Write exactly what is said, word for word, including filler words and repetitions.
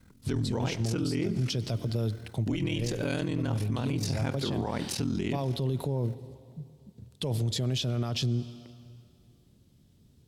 the right to live. We need to earn enough money to have the right to live. Pa utoliko to funkcioniše na način